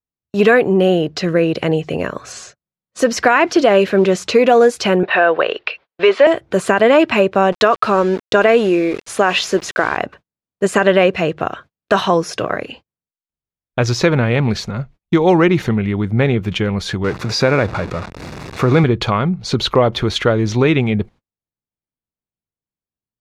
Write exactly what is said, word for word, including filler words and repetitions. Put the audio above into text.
You don't need to read anything else. Subscribe today from just two dollars ten per week. Visit the saturday paper dot com dot a u slash subscribe. The Saturday Paper, the whole story. As a seven a m listener, you're already familiar with many of the journalists who work for the Saturday Paper. For a limited time, subscribe to Australia's leading independent